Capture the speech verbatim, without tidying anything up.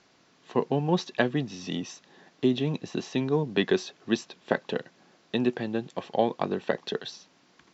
for almost every disease ageing is the single biggest risk factor independent of all other factors